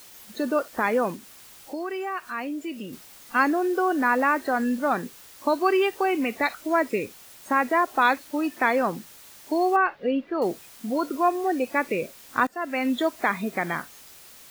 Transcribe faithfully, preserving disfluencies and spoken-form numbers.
ᱢᱩᱪᱟᱹᱫᱚᱜ ᱛᱟᱭᱚᱢ ᱠᱳ ᱨᱮᱭᱟᱜ ᱟᱹᱭᱤᱱᱡᱤᱵᱤ ᱟᱱᱚᱱᱫᱚ ᱱᱟᱞᱟ ᱪᱚᱱᱫᱨᱚᱱ ᱠᱷᱚᱵᱚᱨᱤᱭᱟᱹ ᱠᱚᱭ ᱢᱮᱛᱟᱫ ᱠᱚᱣᱟ ᱡᱮ ᱥᱟᱡᱟ ᱯᱟᱥ ᱦᱩᱭ ᱛᱟᱭᱚᱢ ᱠᱳᱼᱟᱜ ᱟᱹᱭᱠᱟᱹᱣ ᱵᱳধᱜᱚম্য ᱞᱮᱠᱟᱛᱮ ᱟᱥᱟᱵᱮᱧᱡᱚᱠ ᱛᱟᱦᱮᱸ ᱠᱟᱱᱟ ᱾